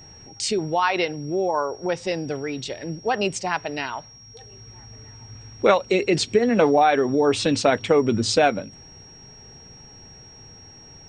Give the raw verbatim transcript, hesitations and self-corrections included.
to widen war within the region. What needs to happen now? Well, it, it's been in a wider war since October the seventh.